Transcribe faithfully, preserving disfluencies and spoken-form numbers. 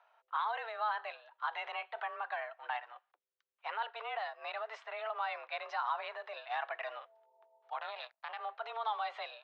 ആ ഒരു വിവാഹത്തിൽ അദ്ദേഹത്തിന് എട്ട് പെൺമക്കൾ ഉണ്ടായിരുന്നു. എന്നാൽ പിന്നീട് നിരവധി സ്ത്രീകളുമായും കെരിഞ്ച അവിഹിതത്തിൽ ഏർപ്പെട്ടിരുന്നു. ഒടുവിൽ തന്റെ മുപ്പത്തിമൂന്നാം വയസ്സിൽ